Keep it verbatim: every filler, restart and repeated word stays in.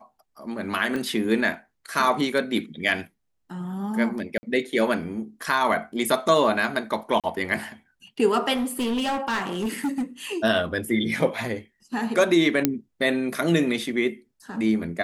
เหมือนไม้มันชื้นอ่ะข้าวพี่ก็ดิบเหมือนกันอ๋อก็เหมือนกับได้เคี้ยวเหมือนข้าวแบบริซอตโต้อะนะมันกรอบๆอย่างนั้น ถือว่าเป็นซีเรียลไป เออเป็นซีเรียลไป ใช่ก็ดีเป็นเป็นครั้งหนึ่งในชีวิตดีค่ะเหมือนกัน